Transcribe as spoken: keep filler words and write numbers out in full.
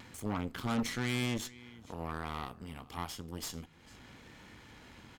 foreign countries, or uh, you know, possibly some